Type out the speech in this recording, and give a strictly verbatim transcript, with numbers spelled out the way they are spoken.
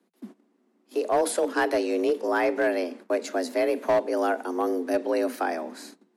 He also had a unique library which was very popular among bibliophiles.